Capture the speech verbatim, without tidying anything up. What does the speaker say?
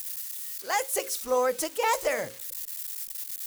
Let's explore together.